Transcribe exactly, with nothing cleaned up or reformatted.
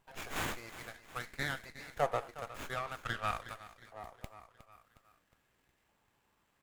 accessibile, poiché adibita ad abitazione privata.